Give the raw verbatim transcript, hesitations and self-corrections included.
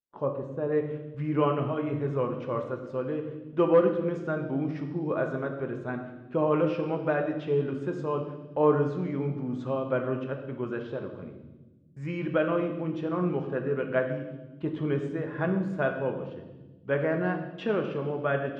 خاکستر ویرانه‌های هزار و چهارصد ساله دوباره تونستن به اون شکوه و عظمت برسن که حالا شما بعد چهل و سه سال آرزوی اون روزها و رجعت به گذشته رو کنید. زیربنای اونچنان مقتدر و قوی که تونسته هنوز سرپا باشه. وگرنه چرا شما بعد